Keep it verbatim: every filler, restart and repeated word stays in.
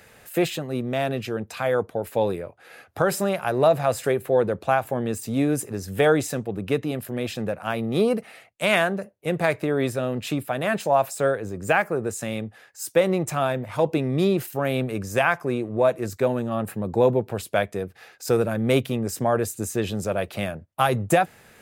efficiently manage your entire portfolio. Personally, I love how straightforward their platform is to use. It is very simple to get the information that I need, and Impact Theory's own chief financial officer is exactly the same, spending time helping me frame exactly what is going on from a global perspective so that I'm making the smartest decisions that I can. I definitely